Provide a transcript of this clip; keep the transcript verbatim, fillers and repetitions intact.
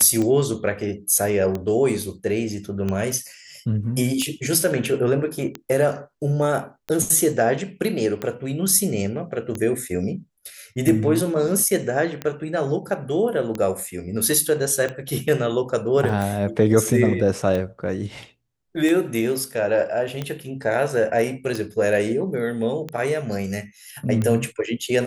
ansioso para que saia o dois, o três e tudo mais. Uhum. E ju- justamente, eu, eu lembro que era uma ansiedade, primeiro, para tu ir no cinema, para tu ver o filme, e depois Uhum. uma ansiedade para tu ir na locadora alugar o filme. Não sei se tu é dessa época que ia na locadora Ah, eu e peguei o final você. dessa época aí. Meu Deus, cara, a gente aqui em casa, aí, por exemplo, era eu, meu irmão, o pai e a mãe, né? Aí, então, Uhum. tipo, a gente ia